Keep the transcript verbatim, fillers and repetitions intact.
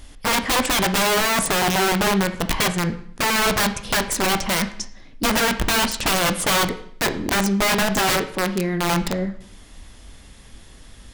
In the country of the Barossa, you remembered the peasant. The well-baked cakes were attacked. You heard a Polish triad said, "It was very delightful here in winter."